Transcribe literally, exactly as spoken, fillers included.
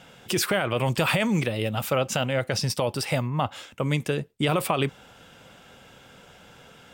själva. De tar hem grejerna för att sen öka sin status hemma. De är inte, i alla fall i